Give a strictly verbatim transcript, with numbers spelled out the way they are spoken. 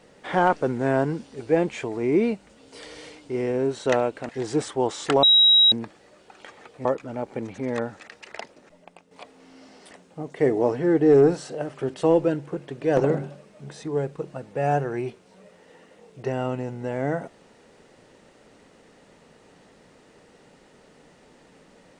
happen then eventually is, uh, kind of, is this will slide in the compartment up in here. Okay, well here it is after it's all been put together. You can see where I put my battery down in there.